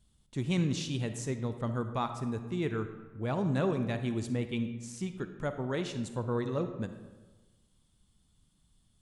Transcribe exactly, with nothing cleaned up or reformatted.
To him she had signaled from her box in the theater, well knowing that he was making secret preparations for her elopement.